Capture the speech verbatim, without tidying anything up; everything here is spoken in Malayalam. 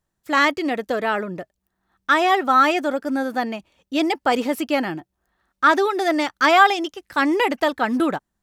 ഫ്ലാറ്റിനടുത്ത് ഒരാളുണ്ട്, അയാൾ വായ തുറക്കുന്നത് തന്നെ എന്നെ പരിഹസിക്കാനാണ്, അതുകൊണ്ട് തന്നെ അയാളെ എനിക്ക് കണ്ണെടുത്താൽ കണ്ടൂടാ.